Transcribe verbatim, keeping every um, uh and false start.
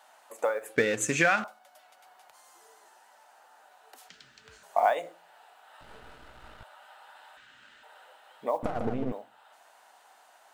Tá o F P S já. Vai. Não tá abrindo.